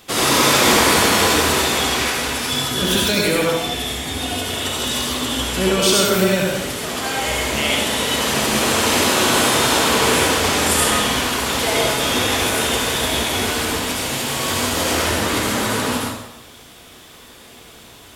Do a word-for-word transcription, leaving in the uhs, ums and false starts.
What you think, yo? You know surfing here?